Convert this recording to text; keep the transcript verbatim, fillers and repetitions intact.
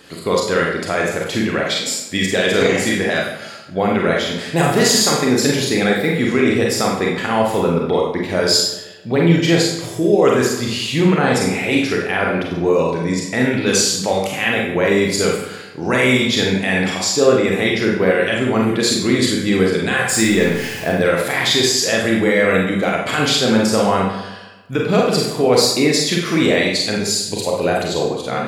Of course, directed tides have two directions. These guys only seem to have one direction. Now, this is something that's interesting, and I think you've really hit something powerful in the book, because when you just pour this dehumanizing hatred out into the world in these endless volcanic waves of rage and, and hostility and hatred, where everyone who disagrees with you is a Nazi and, and there are fascists everywhere and you've got to punch them and so on. The purpose, of course, is to create, and this was what the left has always done,